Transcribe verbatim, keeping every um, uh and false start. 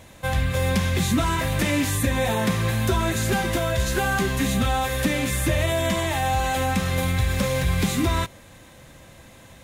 Ich mag dich sehr, Deutschland, Deutschland, ich mag dich sehr.